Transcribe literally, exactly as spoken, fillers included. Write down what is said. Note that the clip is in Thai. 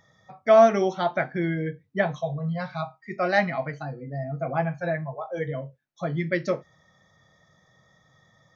ก็รู้ครับแต่คืออย่างของวันนี้ครับคือตอนแรกเนี่ยเอาไปใส่ไว้แล้วแต่ว่านักแสดงบอกว่าเออเดี๋ยวขอยืมไปจด